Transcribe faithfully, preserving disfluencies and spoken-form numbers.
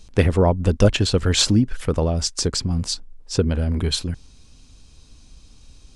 They have robbed the Duchess of her sleep for the last six months, said Madame Goesler.